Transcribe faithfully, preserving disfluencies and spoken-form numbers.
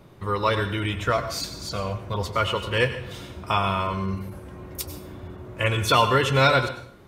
For lighter duty trucks, so a little special today. Um, and in celebration of that, I just